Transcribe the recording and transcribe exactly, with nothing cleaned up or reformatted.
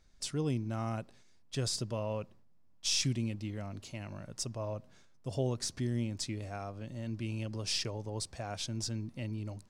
It's really not just about shooting a deer on camera. It's about the whole experience you have and being able to show those passions and, and, you know,